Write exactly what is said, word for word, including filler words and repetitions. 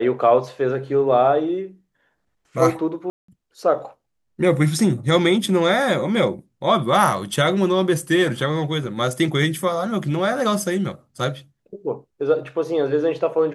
E o Caos fez aquilo lá e foi Ah, tudo pro saco. meu, porque, tipo assim, realmente não é. Ô, meu, óbvio, ah, o Thiago mandou uma besteira, o Thiago alguma coisa. Mas tem coisa que a gente fala, ah, meu, que não é legal isso aí, meu, sabe? Pô, exa- tipo assim, às vezes a gente tá falando